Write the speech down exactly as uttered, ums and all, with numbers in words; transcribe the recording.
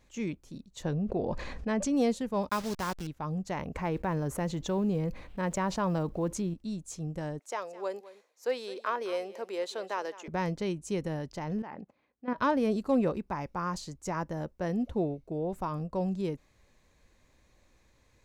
具体成果。那今年适逢阿布达比房展开办了三十周年，那加上了国际疫情的降温，所以阿联特别盛大的举办这一届的展览。那阿联一共有一百八十家的本土国防工业